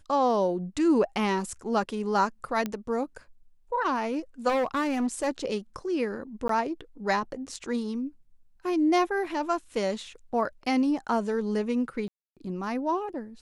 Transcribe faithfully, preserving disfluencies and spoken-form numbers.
"Oh, do ask, Lucky Luck!" cried the brook. "Why, though I am such a clear, bright, rapid stream, I never have a fish or any other living creature in my waters."